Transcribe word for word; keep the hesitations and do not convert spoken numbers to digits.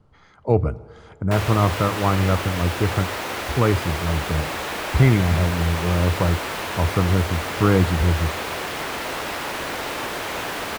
open. And that's when I'll start winding up in like different places, like that painting I had made where I was like, all of a sudden there's this bridge and there's this